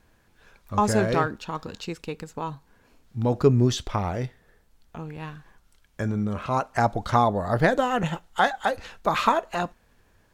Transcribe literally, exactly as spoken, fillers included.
Okay. Also dark chocolate cheesecake as well. Mocha mousse pie. Oh, yeah. And then the hot apple cobbler. I've had the hot, I, I, the hot apple.